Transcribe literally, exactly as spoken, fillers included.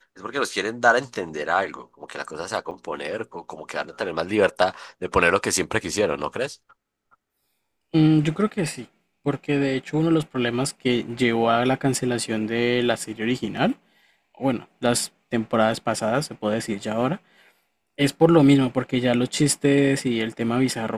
Es porque nos quieren dar a entender algo, como que la cosa se va a componer, co- como que van a tener más libertad de poner lo que siempre quisieron, ¿no crees? Mm, yo creo que sí, porque de hecho uno de los problemas que llevó a la cancelación de la serie original, bueno, las temporadas pasadas, se puede decir ya ahora, es por lo mismo, porque ya los chistes y el tema bizarro